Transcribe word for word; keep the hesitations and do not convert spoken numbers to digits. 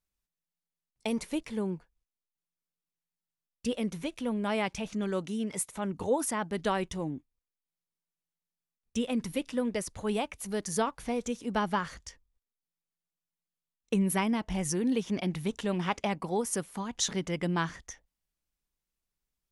Entwicklung. Die Entwicklung neuer Technologien ist von großer Bedeutung. Die Entwicklung des Projekts wird sorgfältig überwacht. In seiner persönlichen Entwicklung hat er große Fortschritte gemacht.